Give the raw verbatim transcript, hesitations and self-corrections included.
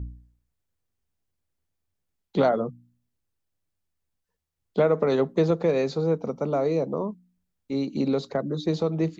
Claro, claro, pero yo pienso que de eso se trata la vida, ¿no? Y, y los cambios sí son difíciles.